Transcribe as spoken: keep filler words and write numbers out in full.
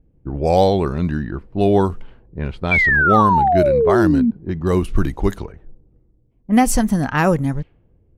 your wall or under your floor, and it's nice and warm and good environment, it grows pretty quickly. And that's something that I would never